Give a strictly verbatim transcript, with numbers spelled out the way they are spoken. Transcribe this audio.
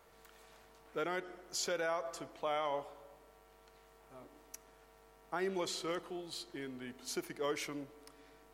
They don't set out to plough uh, aimless circles in the Pacific Ocean